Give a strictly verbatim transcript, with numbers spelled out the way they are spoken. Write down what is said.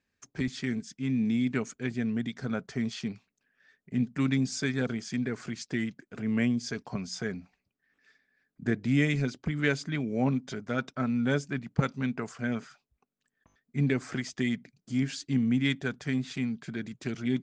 patients in need of urgent medical attention, including surgeries in the Free State, remains a concern. The D A has previously warned that unless the Department of Health in the Free State gives immediate attention to the deteriorating